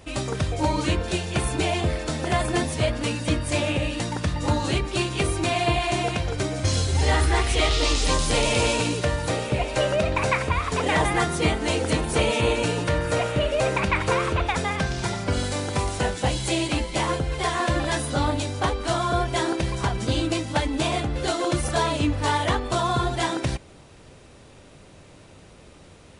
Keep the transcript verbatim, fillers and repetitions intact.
Улыбки и смех разноцветных детей. Улыбки и смех разноцветных детей. Разноцветных детей. Давайте, ребята, назло непогодам обнимем планету своим хороводом.